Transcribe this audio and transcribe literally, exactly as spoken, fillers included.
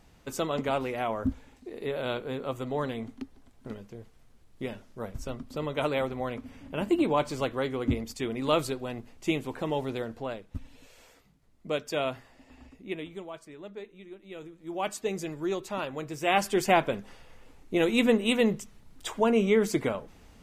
at some ungodly hour uh, of the morning. Wait a minute there. Yeah, right. Some some ungodly hour of the morning. And I think he watches like regular games too, and he loves it when teams will come over there and play. But uh, you know, you can watch the Olympic. You, you know, you watch things in real time when disasters happen. You know, even even twenty years ago,